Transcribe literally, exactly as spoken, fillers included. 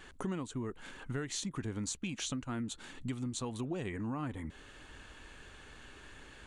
Criminals who are very secretive in speech sometimes give themselves away in writing.